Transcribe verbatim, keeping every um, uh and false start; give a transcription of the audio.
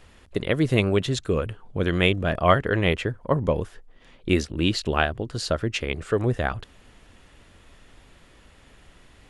then everything which is good, whether made by art or nature, or both, is least liable to suffer change from without,